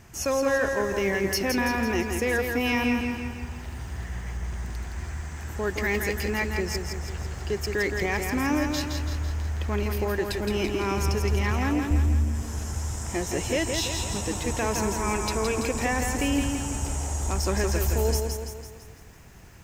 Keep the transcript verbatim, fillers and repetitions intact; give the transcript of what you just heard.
Solar, over-the-air antenna, Max Air fan. Ford Transit Connect is, gets great gas mileage, twenty-four to twenty-eight miles to the gallon. Has a hitch with a two thousand pound towing capacity. Also has a full